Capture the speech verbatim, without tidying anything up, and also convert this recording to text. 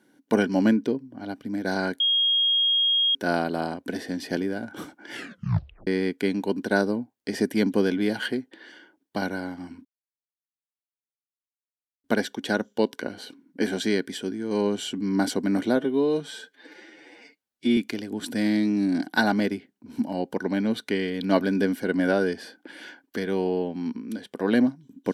por el momento, a la primera a la presencialidad, eh, que he encontrado ese tiempo del viaje para, para escuchar podcasts. Eso sí, episodios más o menos largos y que le gusten a la Mary, o por lo menos que no hablen de enfermedades. Pero no es problema,